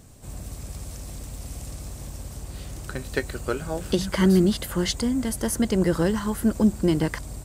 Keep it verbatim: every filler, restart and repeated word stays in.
Könnte der Geröllhaufen... Ich kann mir nicht vorstellen, dass das mit dem Geröllhaufen unten in der... K